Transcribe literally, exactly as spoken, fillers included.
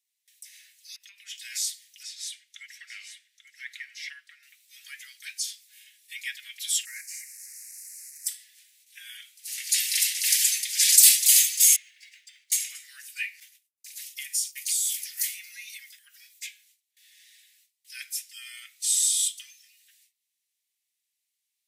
I'll publish this. This is good for now. Good, I can sharpen all my drill bits and get them up to scratch. Uh, one more thing. It's extremely important that the stone